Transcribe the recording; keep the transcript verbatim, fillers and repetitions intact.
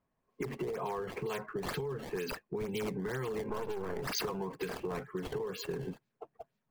If they are select resources, we need merely mobilize some of the select resources.